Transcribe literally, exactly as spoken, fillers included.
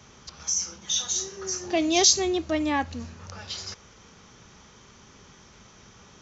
конечно непонятно